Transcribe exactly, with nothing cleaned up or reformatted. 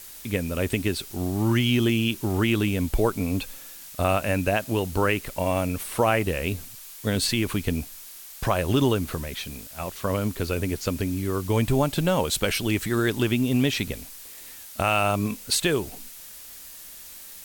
again, that I think is really, really important, uh, and that will break on Friday. We're going to see if we can pry a little information out from him, because I think it's something you're going to want to know, especially if you're living in Michigan. Um, Stu,